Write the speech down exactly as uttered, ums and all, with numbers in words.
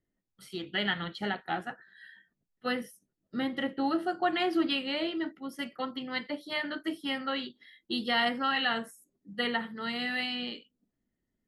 siete de la noche a la casa, pues me entretuve fue con eso, llegué y me puse, continué tejiendo, tejiendo y, y ya eso de las, de las nueve